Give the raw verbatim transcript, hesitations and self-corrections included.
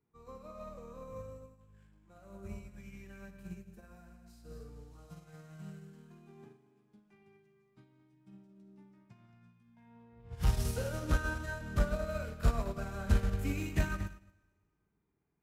Maui bina kita semua. Semangat berkorban tidak